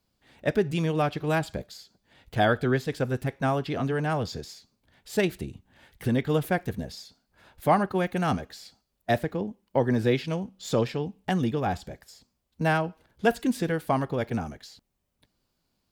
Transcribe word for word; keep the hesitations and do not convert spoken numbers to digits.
Epidemiological aspects, characteristics of the technology under analysis, safety, clinical effectiveness, pharmacoeconomics, ethical, organizational, social, and legal aspects. Now, let's consider pharmacoeconomics.